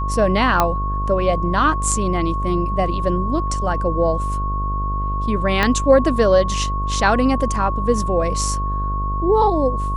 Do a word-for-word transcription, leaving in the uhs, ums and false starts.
So now, though he had not seen anything that even looked like a wolf, he ran toward the village, shouting at the top of his voice, "Wolf!